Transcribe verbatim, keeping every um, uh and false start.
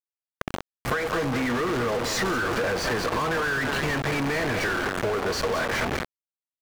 Franklin D. Roosevelt served as his honorary campaign manager for this election.